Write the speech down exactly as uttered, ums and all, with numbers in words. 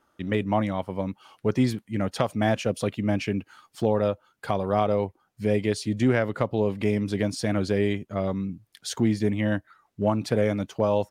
made money off of them. With these, you know, tough matchups, like you mentioned, Florida, Colorado, Vegas, you do have a couple of games against San Jose um, squeezed in here. One today on the twelfth,